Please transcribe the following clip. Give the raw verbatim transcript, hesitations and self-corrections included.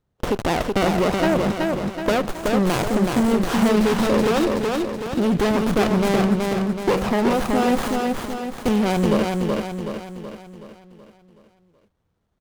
kicked out of your home. That's not something you tell your children. You don't threaten them with homelessness and